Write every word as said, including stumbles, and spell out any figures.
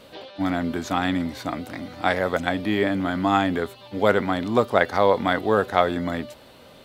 when I'm designing something. I have an idea in my mind of what it might look like, how it might work, how you might